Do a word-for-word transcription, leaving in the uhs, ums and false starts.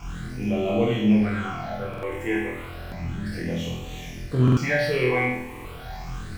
la labor y no me la tierra, en este caso. Como decía, eso de